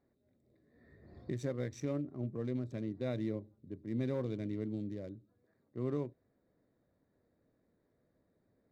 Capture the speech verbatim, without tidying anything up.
Esa reacción a un problema sanitario de primer orden a nivel mundial logró